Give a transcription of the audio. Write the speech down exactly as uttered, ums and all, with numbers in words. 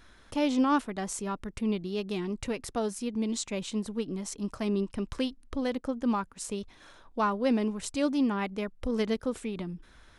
Cajun offered us the opportunity again to expose the administration's weakness in claiming complete political democracy while women were still denied their political freedom.